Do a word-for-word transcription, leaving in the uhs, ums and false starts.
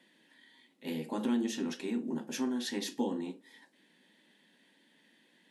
Eh, cuatro años en los que una persona se expone